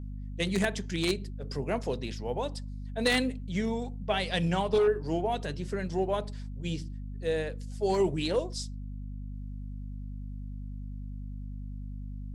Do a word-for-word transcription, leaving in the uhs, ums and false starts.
Then you have to create a program for this robot. And then you buy another robot, a different robot with uh, four wheels.